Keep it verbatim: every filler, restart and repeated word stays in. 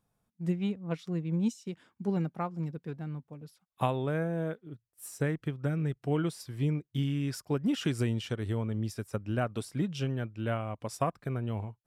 Дві важливі місії були направлені до Південного полюсу. Але цей Південний полюс, він і складніший за інші регіони місяця для дослідження, для посадки на нього?